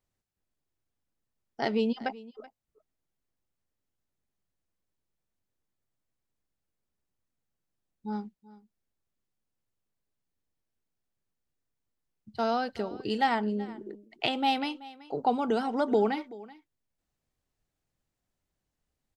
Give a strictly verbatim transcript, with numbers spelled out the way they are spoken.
Tại vì như vậy. Vâng. Trời ơi, kiểu ý là em em ấy cũng có một đứa học lớp bốn ấy.